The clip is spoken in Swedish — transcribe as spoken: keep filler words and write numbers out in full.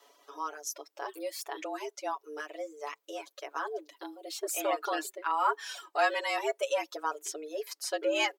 Haraldsdotter. Just det. Då hette jag Maria Ekevald. Ja, det känns så Egentligen. Konstigt. Ja, och jag menar jag hette Ekevald som gift, så det mm.